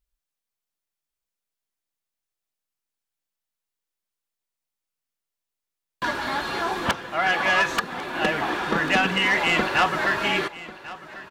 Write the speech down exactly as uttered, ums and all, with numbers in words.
Alright guys, I, we're down here in Albuquerque.